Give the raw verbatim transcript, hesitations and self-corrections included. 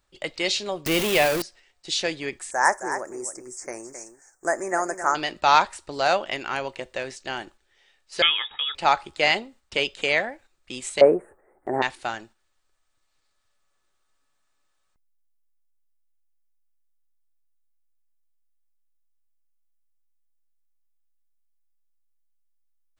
additional videos to show you exactly what needs to be changed, let me know in the comment box below and I will get those done. So, talk again, take care, be safe, and have fun.